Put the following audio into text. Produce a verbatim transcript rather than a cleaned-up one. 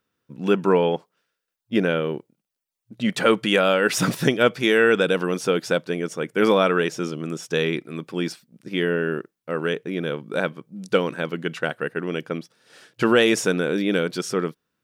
liberal, you know, utopia or something up here that everyone's so accepting. It's like there's a lot of racism in the state, and the police here are, you know, have don't have a good track record when it comes to race, and uh, you know, just sort of